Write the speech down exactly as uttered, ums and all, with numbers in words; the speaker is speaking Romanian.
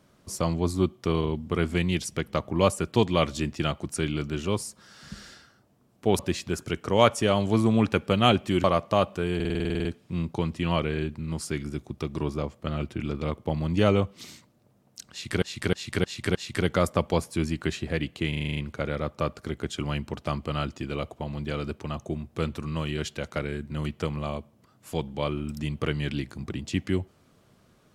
S-am văzut reveniri spectaculoase, tot la Argentina cu țările de jos. Poste și despre Croația. Am văzut multe penaltiuri ratate. În continuare nu se execută grozav penaltiurile de la Cupa Mondială. Și cred, și, cred, și, cred, și, cred, și cred că asta poate să o zică și Harry Kane, care a ratat, cred că, cel mai important penalti de la Cupa Mondială de până acum pentru noi ăștia care ne uităm la fotbal din Premier League în principiu.